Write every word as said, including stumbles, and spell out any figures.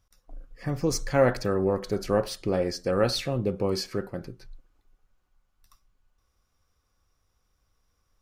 Hemphel's character worked at Rob's Place, the restaurant the boys frequented.